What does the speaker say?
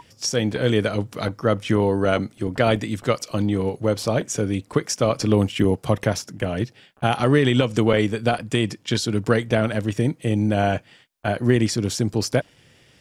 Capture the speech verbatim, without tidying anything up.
Saying earlier that I, I grabbed your um, your guide that you've got on your website, so the quick start to launch your podcast guide. Uh, I really love the way that that did just sort of break down everything in uh, uh, really sort of simple steps.